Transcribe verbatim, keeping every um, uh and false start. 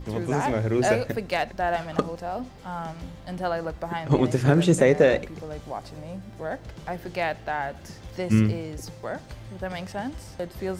through that. I forget that I'm in a hotel um, until I look behind me. Und du fängst seit people like watching me work. I forget that this mm. is work. If that makes sense. It feels